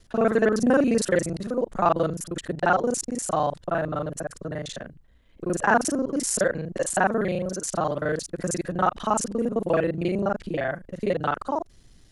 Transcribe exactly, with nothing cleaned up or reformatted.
However, there was no use raising difficult problems which could doubtless be solved by a moment's explanation. It was absolutely certain that Savareen was at Stolliver's because he could not possibly have avoided meeting Lapierre if he had not called.